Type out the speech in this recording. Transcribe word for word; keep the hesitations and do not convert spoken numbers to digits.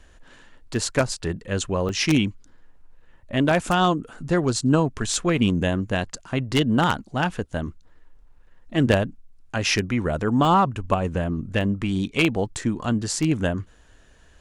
disgusted as well as she, and I found there was no persuading them that I did not laugh at them, and that I should be rather mobbed by them than be able to undeceive them.